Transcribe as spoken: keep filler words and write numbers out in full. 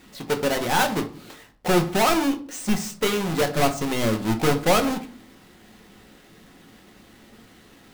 tipo operariado, conforme se estende a classe média, e conforme